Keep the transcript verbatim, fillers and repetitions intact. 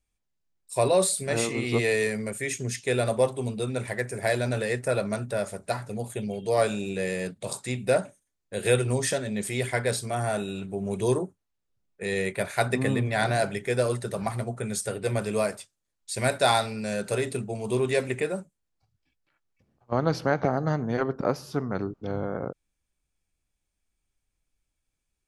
خلاص ايوه ماشي. بالظبط. آه، مفيش مشكلة. أنا برضو من ضمن الحاجات الحقيقة اللي أنا لقيتها لما أنت فتحت مخي الموضوع ال- التخطيط ده، غير نوشن، إن في حاجة اسمها البومودورو. آه، كان حد كلمني عنها امم قبل كده، قلت طب ما احنا ممكن نستخدمها دلوقتي. سمعت عن آه، طريقة البومودورو دي قبل كده؟ هو انا سمعت عنها ان هي بتقسم